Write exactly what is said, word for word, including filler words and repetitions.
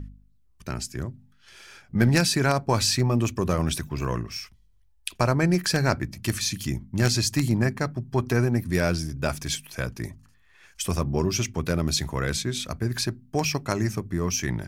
που ήταν αστείο, με μια σειρά από ασήμαντος πρωταγωνιστικούς ρόλους. Παραμένει εξαγάπητη και φυσική, μια ζεστή γυναίκα που ποτέ δεν εκβιάζει την ταύτιση του θεατή. Στο «Θα μπορούσες ποτέ να με συγχωρέσεις» απέδειξε πόσο καλή ηθοποιός είναι.